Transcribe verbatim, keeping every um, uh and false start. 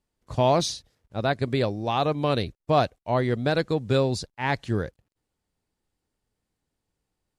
Costs, now that can be a lot of money, but are your medical bills accurate?